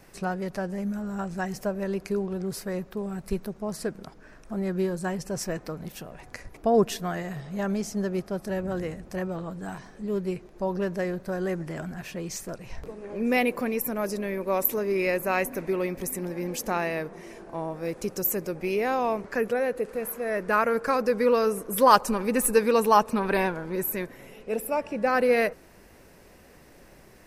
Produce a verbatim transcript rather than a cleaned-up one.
Slavija je tada imala zaista veliki ugled u svetu, a Tito posebno. On je bio zaista svetovni čovjek. Poučno je, ja mislim da bi to trebali, trebalo da ljudi pogledaju, to je lep deo naše istorije. Meni ko nisam rođena u Jugoslaviji je zaista bilo impresivno da vidim šta je ovaj, Tito sve dobijao. Kad gledate te sve darove, kao da je bilo zlatno, vidi se da je bilo zlatno vreme, mislim, jer svaki dar je